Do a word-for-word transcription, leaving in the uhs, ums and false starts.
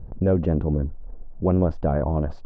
No, gentlemen, one must die honest.